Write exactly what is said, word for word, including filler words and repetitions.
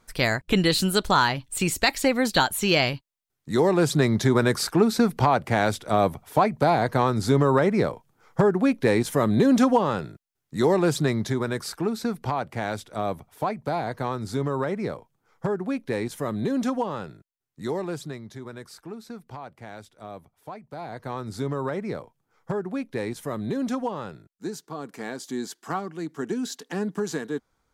Care. Conditions apply. See Specsavers dot c a. You're listening to an exclusive podcast of Fight Back on Zoomer Radio. Heard weekdays from noon to one. You're listening to an exclusive podcast of Fight Back on Zoomer Radio. Heard weekdays from noon to one. You're listening to an exclusive podcast of Fight Back on Zoomer Radio. Heard weekdays from noon to one. This podcast is proudly produced and presented